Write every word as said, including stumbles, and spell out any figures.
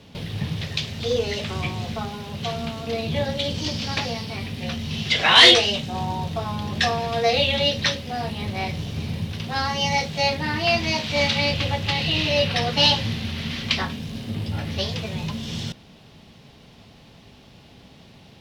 Czekaj!